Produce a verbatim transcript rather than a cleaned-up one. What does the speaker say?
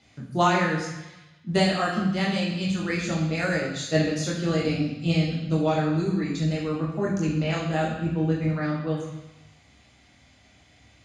flyers that are condemning interracial marriage that have been circulating in the Waterloo region. They were reportedly mailed out to people living around Wilf